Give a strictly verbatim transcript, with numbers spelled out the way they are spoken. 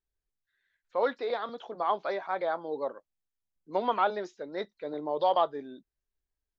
فقلت ايه يا عم ادخل معاهم في اي حاجه يا عم واجرب. المهم يا معلم استنيت، كان الموضوع بعد ال...